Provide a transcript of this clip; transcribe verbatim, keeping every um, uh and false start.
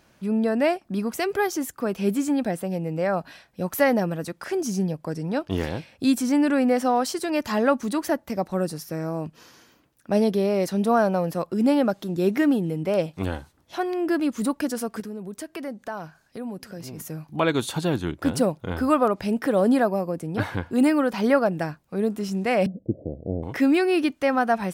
육 년에 미국 샌프란시스코에 대지진이 발생했는데요. 역사에 남을 아주 큰 지진이었거든요. 예. 이 지진으로 인해서 시중에 달러 부족 사태가 벌어졌어요. 만약에 전종환 아나운서 은행에 맡긴 예금이 있는데 예. 현금이 부족해져서 그 돈을 못 찾게 됐다. 이러면 어떡하시겠어요? 빨리 가서 찾아야죠. 일단. 그렇죠. 예. 그걸 바로 뱅크런이라고 하거든요. 은행으로 달려간다. 뭐 이런 뜻인데 어. 금융위기 때마다 발생